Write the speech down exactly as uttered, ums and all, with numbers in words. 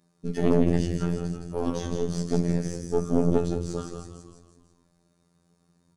kann nicht ordnungsgemäß begründet sein.